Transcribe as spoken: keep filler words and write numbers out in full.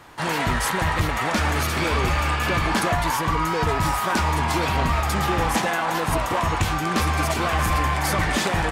Hanging, smacking the ground is brittle. Double Dutchess in the middle, he found the rhythm. Two doors down, there's a barbecue, music is blasting. Something shattered.